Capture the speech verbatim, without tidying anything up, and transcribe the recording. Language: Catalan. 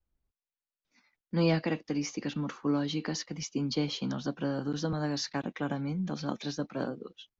No hi ha característiques morfològiques que distingeixin els depredadors de Madagascar clarament dels altres depredadors.